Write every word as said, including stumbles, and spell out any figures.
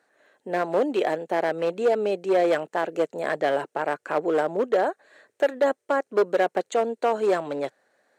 Namun di antara media-media yang targetnya adalah para kawula muda, terdapat beberapa contoh yang menyesatkan.